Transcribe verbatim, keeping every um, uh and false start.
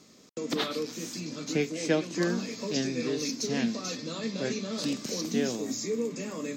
Take shelter in this tent, but keep still.